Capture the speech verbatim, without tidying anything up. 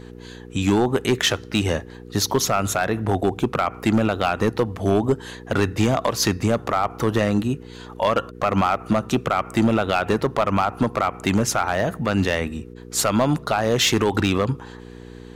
योग एक शक्ति है जिसको सांसारिक भोगों की प्राप्ति में लगा दे तो भोग, रिद्धियां और सिद्धियां प्राप्त हो जाएंगी, और परमात्मा की प्राप्ति में लगा दे तो परमात्मा प्राप्ति में सहायक बन जाएगी। समम काय शिरोग्रीवम